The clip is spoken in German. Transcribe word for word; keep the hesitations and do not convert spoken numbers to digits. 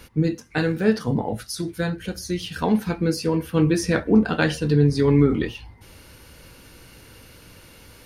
Mit einem Weltraumaufzug werden plötzlich Raumfahrtmissionen von bisher unerreichter Dimension möglich.